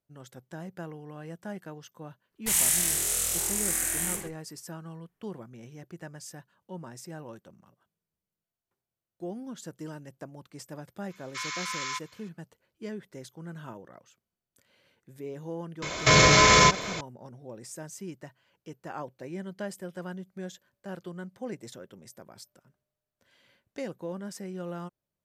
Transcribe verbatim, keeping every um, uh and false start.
nostattaa epäluuloa ja taikauskoa jopa niin, että joissakin hautajaisissa on ollut turvamiehiä pitämässä omaisia loitommalla. Kongossa tilannetta mutkistavat paikalliset aseelliset ryhmät ja yhteiskunnan hauraus. W H O:n johtaja on huolissaan siitä, että auttajien on taisteltava nyt myös tartunnan politisoitumista vastaan. Pelko on ase, jolla on